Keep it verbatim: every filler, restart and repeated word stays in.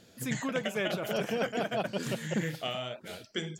in guter Gesellschaft. äh, ja, ich bin